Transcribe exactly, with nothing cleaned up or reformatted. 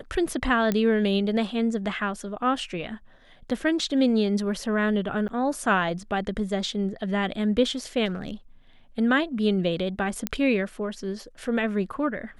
The principality remained in the hands of the House of Austria. The French dominions were surrounded on all sides by the possessions of that ambitious family, and might be invaded by superior forces from every quarter.